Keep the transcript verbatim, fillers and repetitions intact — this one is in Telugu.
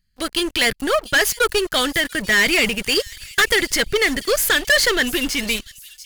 బుకింగ్ క్లర్క్ ను బస్ బుకింగ్ కౌంటర్ కు దారి అడిగితే అతడు చెప్పినందుకు సంతోషం అనిపించింది.